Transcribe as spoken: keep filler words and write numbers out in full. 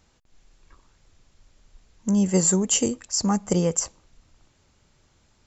невезучий смотреть